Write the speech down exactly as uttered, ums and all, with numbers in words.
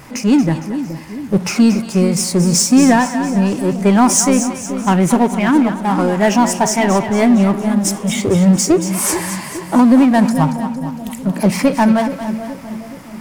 Le C L I D, qui est celui-ci, là, a été lancé par les Européens, donc par euh, l'Agence spatiale européenne, European Space Agency, en deux mille vingt-trois. Donc elle fait un